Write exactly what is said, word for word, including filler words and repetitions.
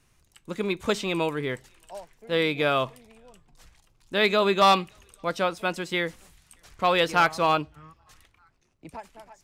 Look at me pushing him over here. Oh, there you go. There you go, we got him. Watch out, Spencer's here. Probably has hacks on.